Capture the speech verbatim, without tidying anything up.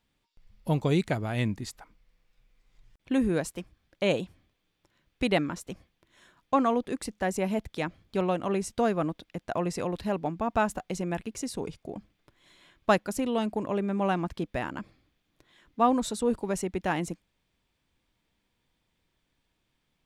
Onko ikävä entistä? Lyhyesti, ei. Pidemmästi. On ollut yksittäisiä hetkiä, jolloin olisi toivonut, että olisi ollut helpompaa päästä esimerkiksi suihkuun. Vaikka silloin, kun olimme molemmat kipeänä. Vaunussa suihkuvesi pitää ensin